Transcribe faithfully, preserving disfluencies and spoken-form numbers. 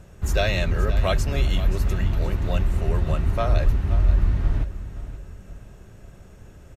Its diameter approximately equals three point one four one five.